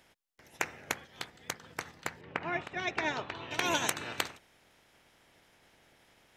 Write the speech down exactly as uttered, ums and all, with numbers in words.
Our strikeout. God.